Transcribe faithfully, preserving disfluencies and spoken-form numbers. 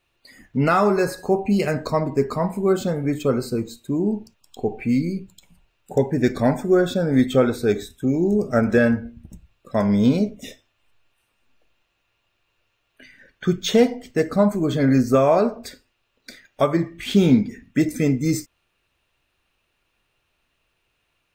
Now let's copy and commit the configuration in virtualSx two. Copy, copy the configuration in virtualSx two and then commit. To check the configuration result, I will ping between these